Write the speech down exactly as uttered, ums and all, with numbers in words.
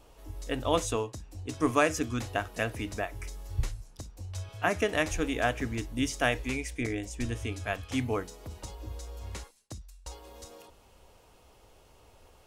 And also, it provides a good tactile feedback. I can actually attribute this typing experience with the ThinkPad keyboard.